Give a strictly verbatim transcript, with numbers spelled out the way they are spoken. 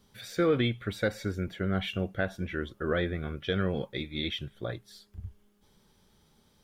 The facility processes international passengers arriving on general aviation flights.